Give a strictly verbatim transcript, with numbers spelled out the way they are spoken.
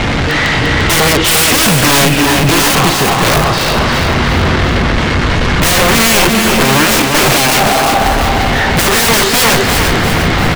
it should be the opposite for us. That we really look at the real thing.